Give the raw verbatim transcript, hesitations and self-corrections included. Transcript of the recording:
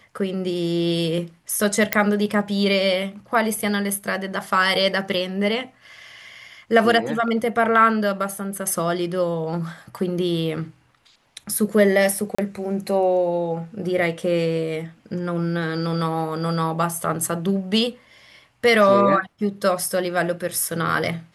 quindi sto cercando di capire quali siano le strade da fare e da prendere. Sì. Lavorativamente parlando è abbastanza solido, quindi su quel, su quel punto direi che non, non ho, non ho abbastanza dubbi, però Sì. è piuttosto a livello personale.